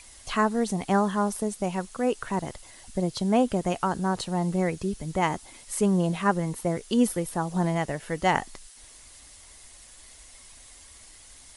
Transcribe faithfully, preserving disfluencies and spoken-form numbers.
Taverns and alehouses, they have great credit, but at Jamaica they ought not to run very deep in debt, seeing the inhabitants there easily sell one another for debt.